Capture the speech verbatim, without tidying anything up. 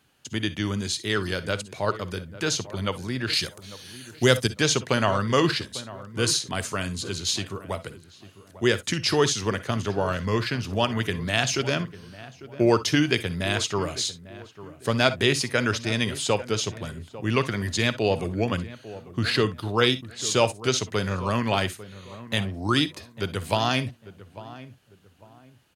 me to do in this area. That's part of the discipline of leadership. We have to discipline our emotions. This, my friends, is a secret weapon. We have two choices when it comes to our emotions. One, we can master them, or two, they can master us. From that basic understanding of self-discipline, we look at an example of a woman who showed great self-discipline in her own life and reaped the divine